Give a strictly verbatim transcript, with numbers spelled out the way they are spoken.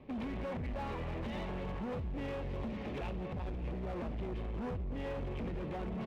We go without good news. Young time we are rocking good news. Give me the one.